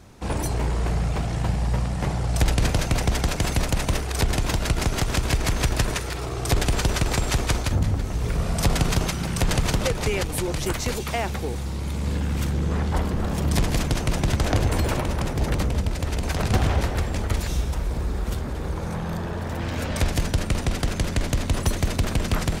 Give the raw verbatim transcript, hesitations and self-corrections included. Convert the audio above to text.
Perdemos o objetivo Echo.